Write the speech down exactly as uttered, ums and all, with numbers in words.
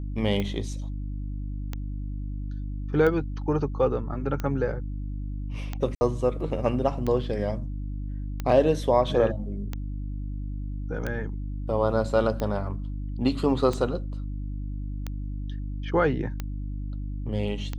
ماشي اسأل. في لعبة كرة القدم عندنا كام لاعب؟ انت بتهزر. عندنا حداشر يا عم، حارس وعشرة ماشي. لاعبين. تمام. طب انا اسألك انا يا عم، ليك في مسلسلات؟ شوية. ماشي